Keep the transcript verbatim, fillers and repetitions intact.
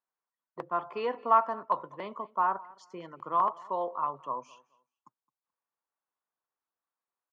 De parkearplakken op it winkelpark steane grôtfol auto's.